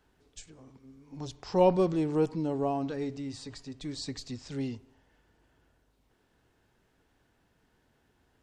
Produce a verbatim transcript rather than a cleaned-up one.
was probably written around A D sixty-two, sixty-three.